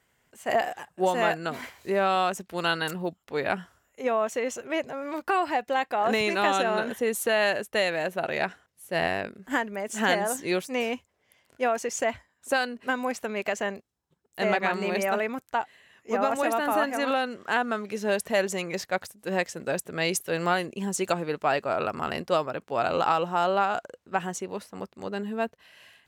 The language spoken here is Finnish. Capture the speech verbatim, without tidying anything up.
se... Woman, se, no. Joo, se punainen huppu ja... Joo, siis kauhea blackout. Niin mikä on, se on? Siis se T V-sarja. Se... Handmaid's Tale. Just. Niin. Joo, siis se. se on... Mä en muista, mikä sen teeman nimi muista. oli, mutta... Mutta mä muistan sen silloin M M-kisoista Helsingissä kaksituhattayhdeksäntoista. Mä istuin, mä olin ihan sikahyvillä paikoilla. Mä olin tuomaripuolella alhaalla, vähän sivussa, mutta muuten hyvät.